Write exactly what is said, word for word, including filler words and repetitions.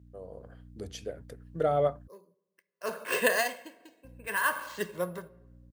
No, d'Occidente. Brava. O okay, grazie, vabbè.